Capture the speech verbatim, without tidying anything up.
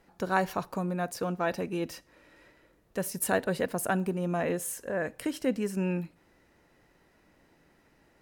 Dreifachkombination weitergeht, dass die Zeit euch etwas angenehmer ist, äh, kriegt ihr diesen